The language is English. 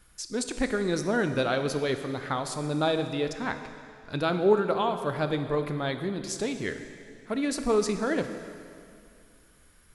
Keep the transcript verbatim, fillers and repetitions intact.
Mister Pickering has learned that I was away from the house on the night of the attack, and I'm ordered off for having broken my agreement to stay here. How do you suppose he heard of it?